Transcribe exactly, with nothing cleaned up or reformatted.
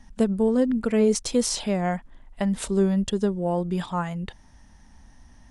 The bullet grazed his hair and flew into the wall behind.